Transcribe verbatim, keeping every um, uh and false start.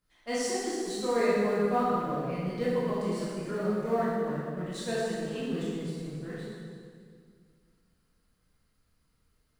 As soon as the story of Lord Fauntleroy and the difficulties of the Earl of Dorincourt were discussed in the English newspapers,